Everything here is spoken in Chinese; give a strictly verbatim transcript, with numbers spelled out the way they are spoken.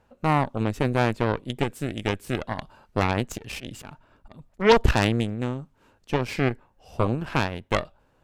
那我们现在就一个字一个字啊来解释一下。郭台铭呢，就是鸿海的